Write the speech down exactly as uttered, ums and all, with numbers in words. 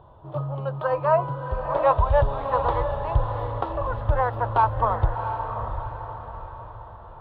গুরুত্বপূর্ণ জায়গায় বুঝা বুঝা দুইটা জায়গায় যদি করে একটা কাজ করা